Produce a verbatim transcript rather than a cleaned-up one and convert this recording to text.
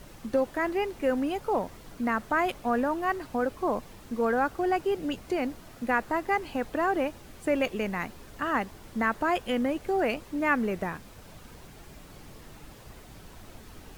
ᱫᱳᱠᱟᱱ ᱨᱮᱱ ᱠᱟᱹᱢᱤᱭᱟᱹ ᱠᱚ ᱱᱟᱯᱟᱭ ᱚᱞᱚᱝᱼᱟᱱ ᱦᱚᱲ ᱠᱚ ᱜᱚᱲᱚ ᱟᱠᱚ ᱞᱟᱹᱜᱤᱫ ᱢᱤᱫᱴᱟᱝ ᱜᱟᱛᱟᱜᱟᱱ ᱦᱮᱯᱨᱟᱣ ᱨᱮ ᱥᱮᱞᱮᱫ ᱞᱮᱱᱟᱭ ᱟᱨ ᱱᱟᱯᱟᱭ ᱟᱹᱱᱟᱹᱭᱠᱟᱹᱣᱮ ᱧᱟᱢ ᱞᱮᱫᱟ ᱾